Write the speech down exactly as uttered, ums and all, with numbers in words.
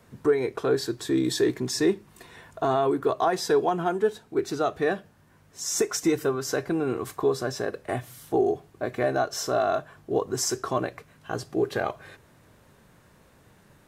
bring it closer to you so you can see. Uh, we've got I S O one hundred, which is up here, sixtieth of a second, and of course I said f four. Okay, that's uh, what the Sekonic has brought out.